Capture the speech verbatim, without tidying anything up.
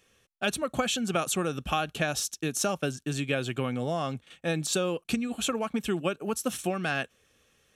I had some more questions about sort of the podcast itself as, as you guys are going along. And so can you sort of walk me through what what's the format